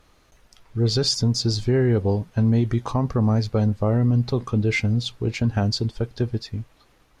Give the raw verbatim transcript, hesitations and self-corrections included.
Resistance is variable and may be compromised by environmental conditions which enhance infectivity.